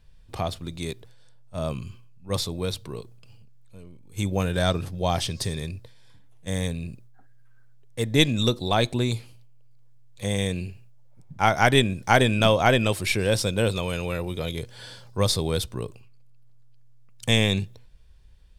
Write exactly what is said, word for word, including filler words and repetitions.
possibly get um, Russell Westbrook. He wanted out of Washington, and and it didn't look likely. And I, I didn't I didn't know I didn't know for sure. That's there's no way anywhere we're gonna get Russell Westbrook. And